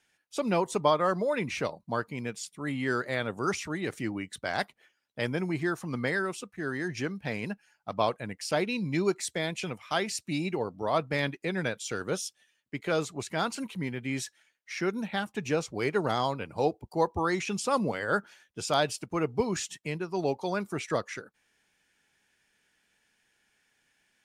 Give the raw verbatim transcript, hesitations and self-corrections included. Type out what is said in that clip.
Some notes about our morning show, marking its three-year anniversary a few weeks back. And then we hear from the mayor of Superior, Jim Payne, about an exciting new expansion of high-speed or broadband internet service, because Wisconsin communities shouldn't have to just wait around and hope a corporation somewhere decides to put a boost into the local infrastructure.